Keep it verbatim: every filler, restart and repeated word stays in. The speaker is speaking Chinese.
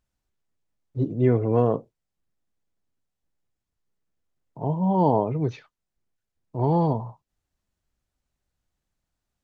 你你有什么？哦，这么强。哦